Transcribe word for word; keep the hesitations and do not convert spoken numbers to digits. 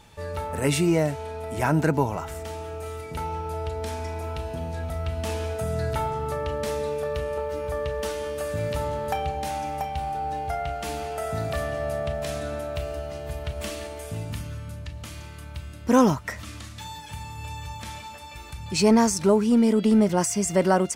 Režie Jan Drbohlav. Prolog. Žena s dlouhými rudými vlasy zvedla ruce